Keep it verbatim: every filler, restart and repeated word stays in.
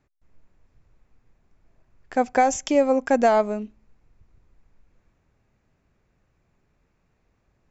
кавказские волкодавы